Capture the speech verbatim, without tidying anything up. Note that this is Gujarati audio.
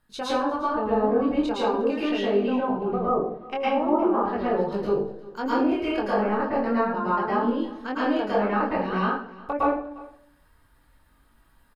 શાળામાં પ્રારંભિક ચાલુક્ય શૈલીનો ઉદ્ભવ એંહોળમાં થયો હતો અને તે કર્ણાટકના બાદામી અને કર્ણાટકના